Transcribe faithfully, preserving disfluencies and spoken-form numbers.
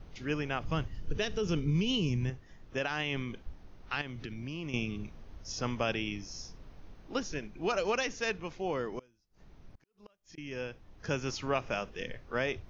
It's really not fun. But that doesn't mean that I am I am demeaning somebody's. Listen, what what I said before was good luck to you because it's rough out there, right?